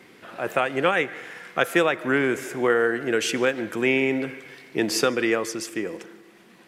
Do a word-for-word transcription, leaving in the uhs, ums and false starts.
I thought, you know, I, I feel like Ruth, where, you know, she went and gleaned in somebody else's field.